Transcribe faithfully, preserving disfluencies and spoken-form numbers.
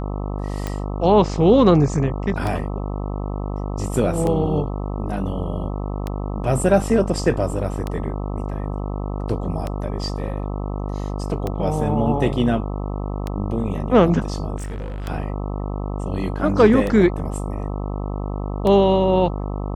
ああ、そうなんですね。結構。はい。実はそう、あの、バズらせようとしてバズらせてるみたいなとこもあったりして、ちょっとここは専門的な分野にはなってしまうんですけど、はい。そういう感じでやってますね。ああ、